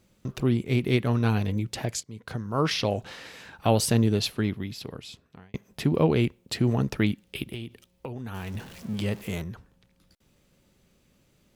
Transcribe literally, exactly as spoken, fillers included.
three eight eight zero nine and you text me commercial, I will send you this free resource. All right, two oh eight, two one three, eight eight zero nine. Get in.